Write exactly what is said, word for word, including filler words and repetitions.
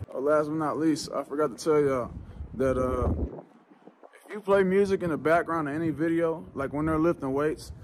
Oh, last but not least, I forgot to tell y'all that uh, if you play music in the background of any video, like when they're lifting weights,